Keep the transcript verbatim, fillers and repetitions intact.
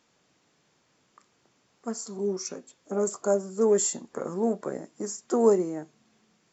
послушать рассказ зощенко глупая история